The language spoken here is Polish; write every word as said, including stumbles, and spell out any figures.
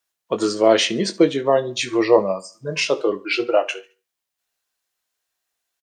Odezwała się niespodziewanie dziwożona z wnętrza torby żebraczej.